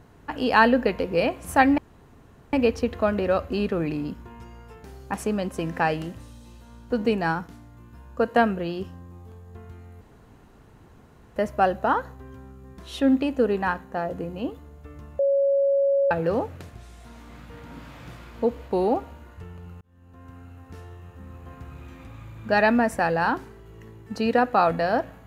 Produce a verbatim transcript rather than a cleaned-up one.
ಈ ಆಲೂಗಡ್ಡೆಗೆ ಸಣ್ಣಗೆ ಹೆಚ್ಚಿಟ್ಕೊಂಡಿರೋ ಈರುಳ್ಳಿ, ಹಸಿಮೆಣಸಿನ್ಕಾಯಿ, ಪುದೀನ, ಕೊತ್ತಂಬರಿ, ಸ್ವಲ್ಪ ಶುಂಠಿ ತುರಿನ ಹಾಕ್ತಾ ಇದ್ದೀನಿ, ಕಾಳು, ಉಪ್ಪು, ಗರಂ ಮಸಾಲ, ಜೀರಾ ಪೌಡರ್,